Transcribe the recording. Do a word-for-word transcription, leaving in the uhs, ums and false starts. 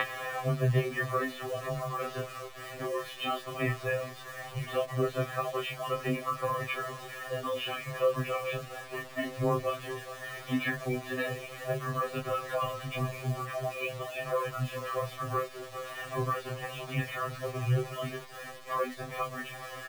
When the danger breaks to one horizon, it works just the way it sounds. You tell the person how much you want to pay for car insurance, and they'll show you coverage options that fit your budget. Get your quote today at Progressive dot com to join the over twenty-eight million drivers who trust Progressive. Progressive Casualty Insurance Company has millions. Price and coverage